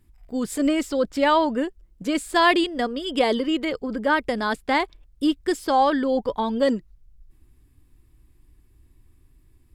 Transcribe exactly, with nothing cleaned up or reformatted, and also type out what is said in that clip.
कुस ने सोचेआ होग जे साढ़ी नमीं गैलरी दे उद्घाटन आस्तै इक सौ लोक औङन?